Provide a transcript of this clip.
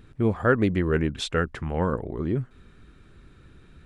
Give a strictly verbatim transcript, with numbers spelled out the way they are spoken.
You'll hardly be ready to start tomorrow, will you?